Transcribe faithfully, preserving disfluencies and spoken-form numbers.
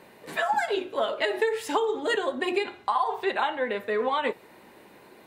fill any float, and they're so little they can all fit under it if they wanted.